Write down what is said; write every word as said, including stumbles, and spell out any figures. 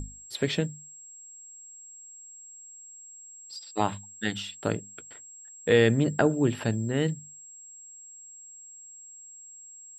فيكشن. صح ماشي طيب. آه مين أول فنان